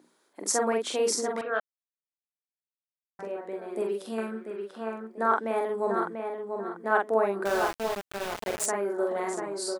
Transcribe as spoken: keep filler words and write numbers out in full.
in some way chaste and pure they had been in. They became, they became not man and woman, not man and woman, not boy and girl, but excited little animals.